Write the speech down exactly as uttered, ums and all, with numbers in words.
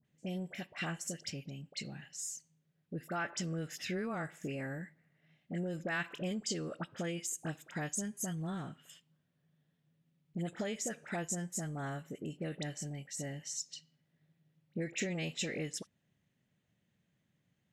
incapacitating to us. We've got to move through our fear and move back into a place of presence and love. In a place of presence and love, the ego doesn't exist. Your true nature is